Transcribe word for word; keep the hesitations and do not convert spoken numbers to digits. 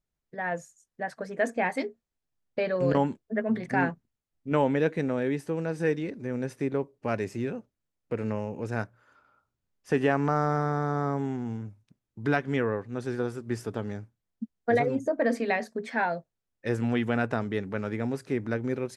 las, las cositas que hacen, pero es No, bastante n- complicada. no, mira que no he visto una serie de un estilo parecido, pero no, o sea, se llama mm, Black Mirror, no sé si lo has visto también. No la Esa he es, visto, pero sí la he escuchado. es muy buena también. Bueno, digamos que Black Mirror